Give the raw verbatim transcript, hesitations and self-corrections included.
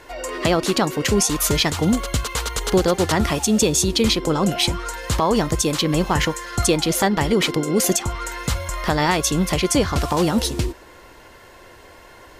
还要替丈夫出席慈善公益。不得不感慨金建熙真是不老女神，保养的简直没话说，简直三百六十度无死角。看来爱情才是最好的保养品。